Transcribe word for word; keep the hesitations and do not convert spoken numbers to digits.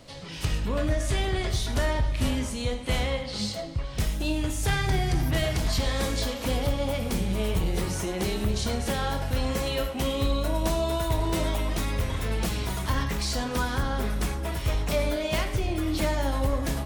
Bunăsele șbacız ieteș İnsanı beçan çeker Senin için zaafın yok mu? Akşamlar el yatınca